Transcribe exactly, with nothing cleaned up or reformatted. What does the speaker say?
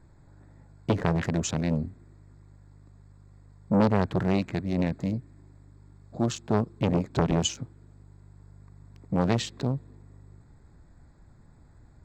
Hija de Jerusalén, mira a tu rey que viene a ti, justo y victorioso, modesto